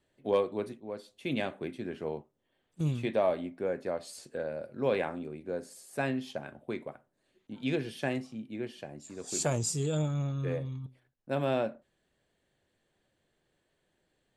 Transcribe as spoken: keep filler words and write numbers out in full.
我我这我去年回去的时候，嗯，去到一个叫呃洛阳有一个三陕会馆，一一个是山西，一个是陕西的会馆。陕西，对，嗯那么